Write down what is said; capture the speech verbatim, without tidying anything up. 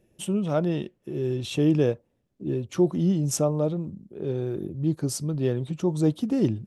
biliyorsunuz hani e, şeyle e, çok iyi insanların e, bir kısmı diyelim ki çok zeki değil.